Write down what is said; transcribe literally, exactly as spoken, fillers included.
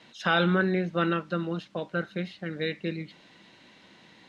Salmon is one of the most popular fish and very delicious.